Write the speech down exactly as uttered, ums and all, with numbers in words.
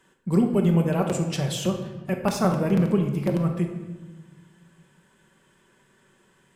Gruppo di moderato successo, è passato da rime politiche ad una te-